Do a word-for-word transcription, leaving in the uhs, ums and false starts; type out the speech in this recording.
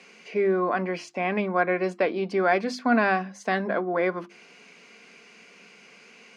to understanding what it is that you do, I just want to send a wave of